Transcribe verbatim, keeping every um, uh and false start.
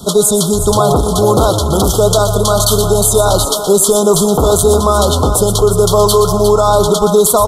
Desse rito mais tribunais, menos cadastro e mais credenciais. Esse ano eu vim fazer mais, sem perder valores morais. Depois desse